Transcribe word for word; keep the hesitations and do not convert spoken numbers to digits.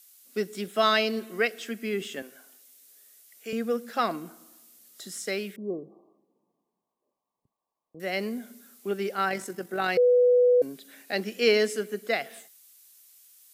with divine retribution. He will come to save you. Then will the eyes of the blind and the ears of the deaf